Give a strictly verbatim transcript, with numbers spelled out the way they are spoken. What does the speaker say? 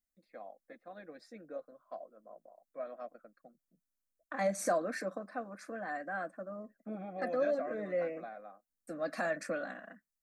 挑，得挑那种性格很好的猫猫，不然的话会很痛苦。哎，小的时候看不出来的，他都不不不，他都我觉得小时候是就能看出来了。怎么看出来？